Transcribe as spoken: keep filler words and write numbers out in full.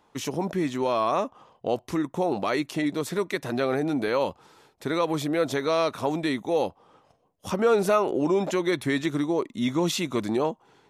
홈페이지와 어플콩 마이케이도 새롭게 단장을 했는데요. 들어가 보시면 제가 가운데 있고 화면상 오른쪽에 돼지 그리고 이것이 있거든요.